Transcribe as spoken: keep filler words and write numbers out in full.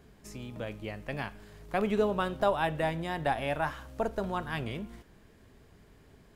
di bagian tengah. Kami juga memantau adanya daerah pertemuan angin